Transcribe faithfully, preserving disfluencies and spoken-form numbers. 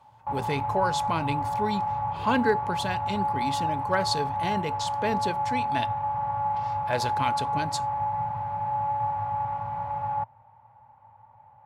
with a corresponding three hundred percent increase in aggressive and expensive treatment. As a consequence,